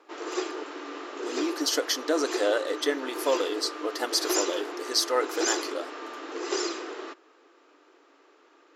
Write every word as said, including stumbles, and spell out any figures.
When new construction does occur, it generally follows, or attempts to follow, the historic vernacular.